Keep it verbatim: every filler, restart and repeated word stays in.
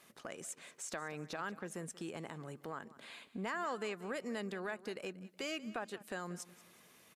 Place, starring John Krasinski and Emily Blunt. Now they've written and directed a big budget film